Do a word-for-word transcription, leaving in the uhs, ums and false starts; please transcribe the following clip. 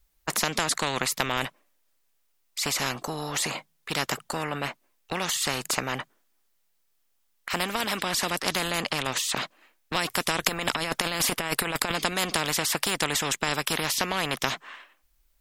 Vatsan taas kouristamaan. Sisään kuusi, pidätä kolme, ulos seitsemän. Hänen vanhempansa ovat edelleen elossa, vaikka tarkemmin ajatellen sitä ei kyllä kannata mentaalisessa kiitollisuuspäiväkirjassa mainita.